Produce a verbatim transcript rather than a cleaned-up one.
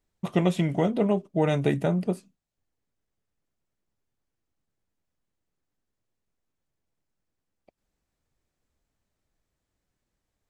Es que unos cincuenta, unos cuarenta y tantos.